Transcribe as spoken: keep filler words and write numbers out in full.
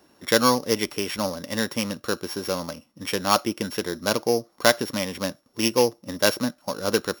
for general, educational, and entertainment purposes only, and should not be considered medical, practice management, legal, investment, or other professional